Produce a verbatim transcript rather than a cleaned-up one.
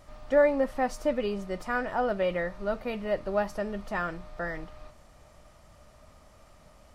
During the festivities, the town elevator, located at the west end of town, burned.